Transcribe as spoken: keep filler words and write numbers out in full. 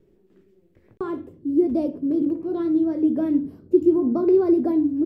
बात ये देख मेरी वो पुरानी वाली गन, क्योंकि वो बड़ी वाली गन